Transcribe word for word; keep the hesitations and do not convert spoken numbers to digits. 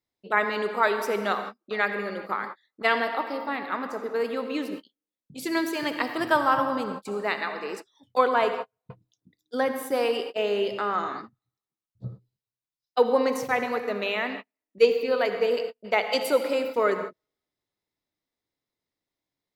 buy me a new car. You said, no, you're not getting a new car. Then I'm like, okay, fine. I'm going to tell people that you abuse me. You see what I'm saying? Like, I feel like a lot of women do that nowadays. Or like, let's say a um a woman's fighting with a man. They feel like they that it's okay for